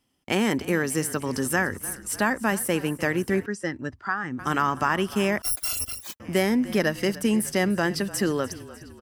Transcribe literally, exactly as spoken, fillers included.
and irresistible desserts. Start by saving thirty-three percent with Prime on all body care. Then get a fifteen stem bunch of tulips